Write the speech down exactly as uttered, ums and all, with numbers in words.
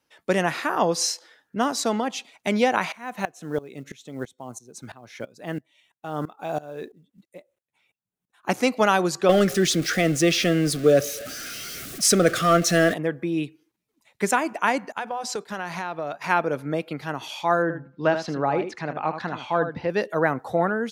But in a house, not so much. And yet I have had some really interesting responses at some house shows. And um, uh, I think when I was going through some transitions with some of the content, and there'd be, because I, I, I've also kind of have a habit of making kind of hard lefts and rights, kind of, I'll kind of hard pivot around corners.